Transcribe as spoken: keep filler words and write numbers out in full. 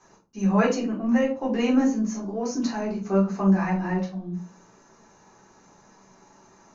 Die heutigen Umweltprobleme sind zum großen Teil die Folge von Geheimhaltung.